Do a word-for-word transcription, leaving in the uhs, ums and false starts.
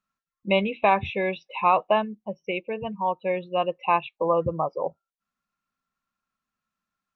Manufacturers tout them as safer than halters that attach below the muzzle.